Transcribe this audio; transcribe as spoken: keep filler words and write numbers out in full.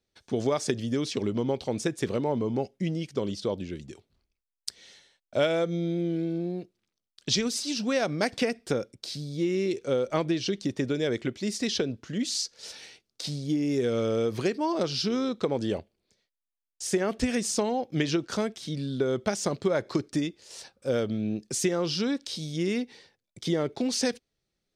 pour voir cette vidéo sur le moment trente-sept. C'est vraiment un moment unique dans l'histoire du jeu vidéo. Euh, j'ai aussi joué à Maquette, qui est euh, un des jeux qui était donné avec le PlayStation Plus, qui est euh, vraiment un jeu, comment dire, c'est intéressant, mais je crains qu'il passe un peu à côté. Euh, c'est un jeu qui est qui a un concept